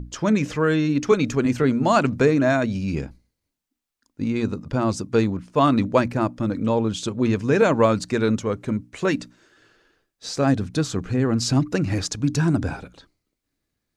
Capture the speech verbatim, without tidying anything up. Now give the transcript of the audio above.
twenty-three, twenty twenty-three might have been our year. The year that the powers that be would finally wake up and acknowledge that we have let our roads get into a complete state of disrepair and something has to be done about it.